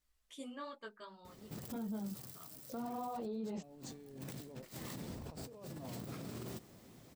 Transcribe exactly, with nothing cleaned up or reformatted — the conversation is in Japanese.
昨日とかも肉食べうんうん。た。ああ、いいです。あ、うち、今、パスワードな。